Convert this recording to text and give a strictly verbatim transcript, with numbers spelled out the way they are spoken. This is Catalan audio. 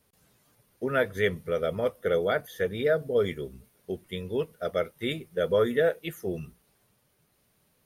Un exemple de mot creuat seria boirum, obtingut a partir de boira i fum.